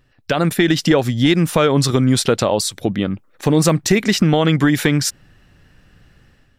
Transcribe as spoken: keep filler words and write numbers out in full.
Dann empfehle ich dir auf jeden Fall, unsere Newsletter auszuprobieren. Von unserem täglichen Morning Briefings